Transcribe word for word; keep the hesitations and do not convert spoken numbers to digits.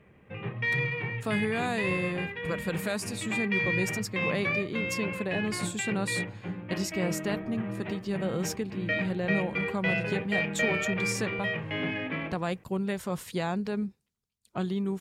For at høre, øh, for det første synes jeg, at borgmesteren skal gå af. Det er en ting. For det andet, så synes han også, at de skal have erstatning, fordi de har været adskilt i, i halvandet år. Nu kommer de hjem her toogtyvende december. Der var ikke grundlag for at fjerne dem. Og lige nu